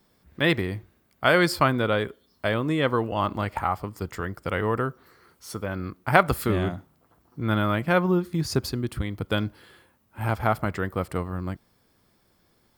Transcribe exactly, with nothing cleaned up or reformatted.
Maybe. I always find that I, I only ever want like half of the drink that I order. So then I have the food yeah. and then I like have a few sips in between, but then I have half my drink left over. I'm like,